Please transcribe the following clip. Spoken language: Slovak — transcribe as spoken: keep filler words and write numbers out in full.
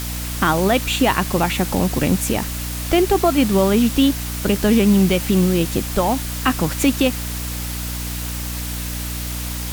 a lepšia ako vaša konkurencia. Tento bod je dôležitý, pretože ním definujete to, ako chcete